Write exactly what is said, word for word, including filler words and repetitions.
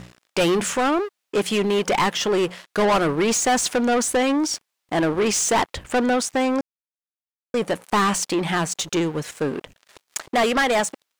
abstain from, if you need to actually go on a recess from those things and a reset from those things, I believe that fasting has to do with food. Now, you might ask me,